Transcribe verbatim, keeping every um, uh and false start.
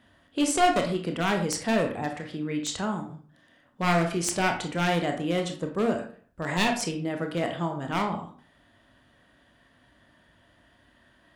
He said that he could dry his coat after he reached home, while if he stopped to dry it at the edge of the brook, perhaps he'd never get home at all.